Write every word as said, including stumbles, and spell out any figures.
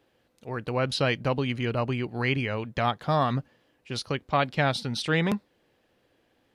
or at the website w v o w radio dot com. Just click podcast and streaming.